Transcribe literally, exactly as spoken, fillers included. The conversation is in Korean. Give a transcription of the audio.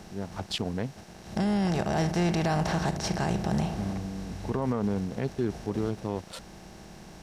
그냥 같이 오네? 음, 애들이랑 다 같이 가, 이번에. 음, 그러면은 애들 고려해서